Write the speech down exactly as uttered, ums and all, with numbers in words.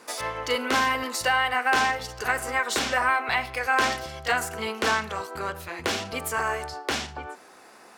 Den Meilenstein erreicht, dreizehn Jahre Schule haben echt gereicht. Das klingt lang, doch Gott verging die Zeit.